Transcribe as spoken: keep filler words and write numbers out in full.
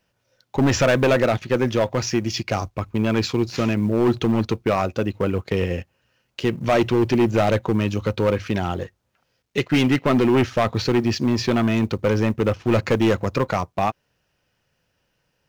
come sarebbe la grafica del gioco a sedici K, quindi a risoluzione molto molto più alta di quello che, che vai tu a utilizzare come giocatore finale. E quindi quando lui fa questo ridimensionamento, per esempio da Full H D a quattro K,